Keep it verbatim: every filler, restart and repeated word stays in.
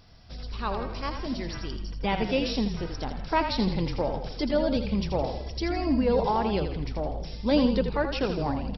power passenger seat, navigation system, traction control, stability control, steering wheel audio controls, lane departure warning,